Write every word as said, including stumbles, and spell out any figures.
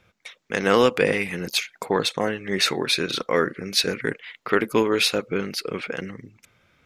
Manila Bay and its corresponding resources are considered critical recipients of environmental